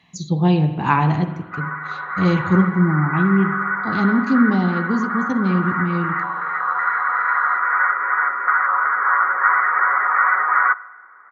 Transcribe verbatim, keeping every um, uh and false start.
صغير بقى على قدِّك كده، آآ الخروج بمواعيد، آه يعني ممكن ما جوزِك مثلًا ما يقول ما يقول